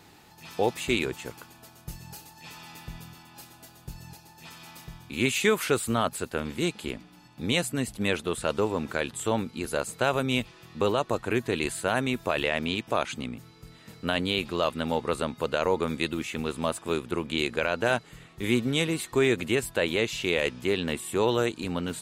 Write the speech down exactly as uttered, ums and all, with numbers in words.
Общий очерк. Еще в шестнадцатом веке местность между Садовым кольцом и заставами была покрыта лесами, полями и пашнями. На ней, главным образом по дорогам, ведущим из Москвы в другие города, виднелись кое-где стоящие отдельно села и монастыри.